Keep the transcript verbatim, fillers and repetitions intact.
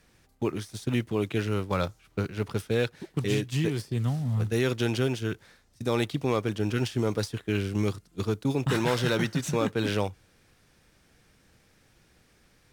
c'est celui pour lequel je, voilà, je, je préfère. Et G G aussi, non? D'ailleurs, John John, je, si dans l'équipe on m'appelle John John, je suis même pas sûr que je me retourne tellement j'ai l'habitude qu'on m'appelle Jean.